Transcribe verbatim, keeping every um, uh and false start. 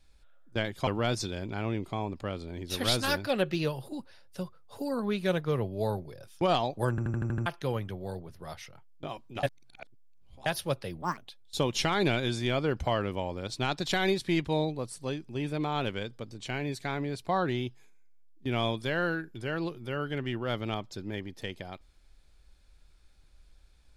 that called a resident. I don't even call him the president. He's There's a resident. There's not going to be a who. The, who are we going to go to war with? Well, we're not going to war with Russia. No, no. That's what they want. So China is the other part of all this. Not the Chinese people. Let's leave them out of it. But the Chinese Communist Party, you know, they're they're they're going to be revving up to maybe take out